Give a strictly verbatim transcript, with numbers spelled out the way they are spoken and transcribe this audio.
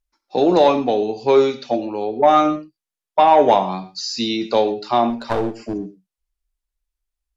好耐無去銅鑼灣巴華士道探舅父